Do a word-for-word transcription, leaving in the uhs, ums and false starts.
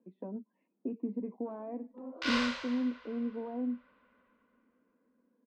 It is required listening and going